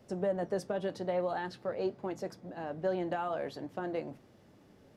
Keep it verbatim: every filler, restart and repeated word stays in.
It's been that this budget today will ask for eight point six billion dollars in funding